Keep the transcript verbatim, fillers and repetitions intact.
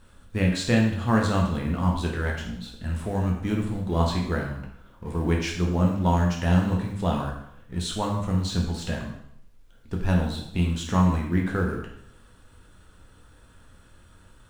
They extend horizontally in opposite directions and form a beautiful glossy ground over which the one large down-looking flower is swung from a simple stem, the petals being strongly recurved.